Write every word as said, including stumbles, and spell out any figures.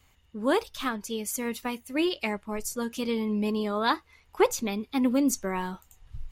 Wood County is served by three airports located in Mineola, Quitman, and Winnsboro.